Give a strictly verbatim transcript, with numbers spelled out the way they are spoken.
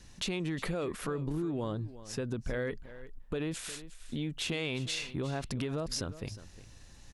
Change your coat for a blue one, said the parrot. But if you change, you'll have to give up something.